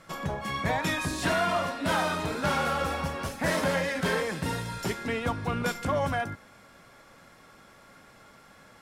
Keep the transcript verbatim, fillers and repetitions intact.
And it's sure not love. Hey baby, pick me up when the torment